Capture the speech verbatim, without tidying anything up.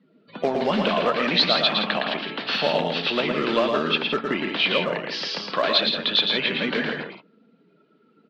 For one dollar, any slice of coffee. Fall flavor lovers, rejoice. Price and participation may vary.